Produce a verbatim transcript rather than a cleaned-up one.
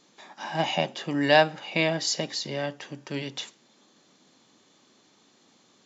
I had to live here six years to do it.